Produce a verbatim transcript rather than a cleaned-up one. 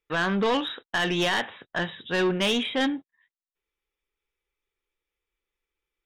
bàndols aliats es reuneixen